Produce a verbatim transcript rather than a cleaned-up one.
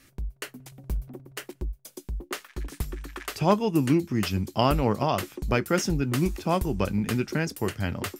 Toggle the loop region on or off by pressing the loop toggle button in the transport panel.